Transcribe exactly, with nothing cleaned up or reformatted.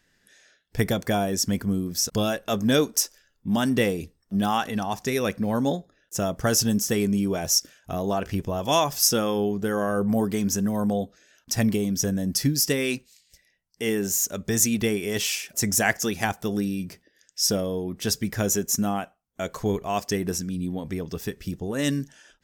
Pick up guys, make moves. But of note, Monday, not an off day like normal. It's uh, President's Day in the U S. Uh, a lot of people have off, so there are more games than normal, ten games. And then Tuesday is a busy day-ish. It's exactly half the league. So just because it's not a quote off day doesn't mean you won't be able to fit people in.